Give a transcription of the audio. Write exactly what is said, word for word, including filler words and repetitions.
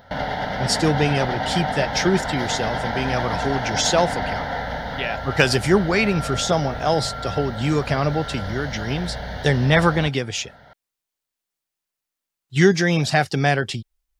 and still being able to keep that truth to yourself and being able to hold yourself accountable. Yeah. Because if you're waiting for someone else to hold you accountable to your dreams, they're never going to give a shit. Your dreams have to matter to you.